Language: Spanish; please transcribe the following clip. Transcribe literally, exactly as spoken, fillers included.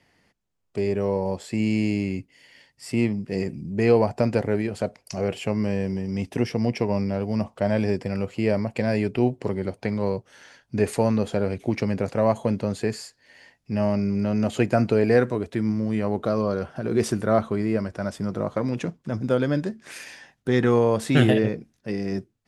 pero sí, sí eh, veo bastantes reviews. O sea, a ver, yo me, me- me instruyo mucho con algunos canales de tecnología, más que nada de YouTube, porque los tengo de fondo, o sea, los escucho mientras trabajo, entonces no, no, no soy tanto de leer porque estoy muy abocado a lo, a lo que es el trabajo. Hoy día me están haciendo trabajar mucho, lamentablemente. Pero sí, eh, eh,